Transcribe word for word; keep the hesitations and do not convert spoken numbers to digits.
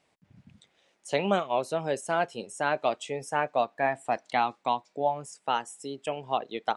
請問我想去沙田沙角邨沙角街佛教覺光法師中學要搭乜嘢